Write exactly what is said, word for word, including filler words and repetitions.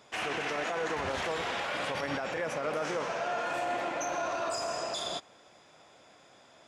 lo que trae Carlos como doctor sopenda tria sarada zio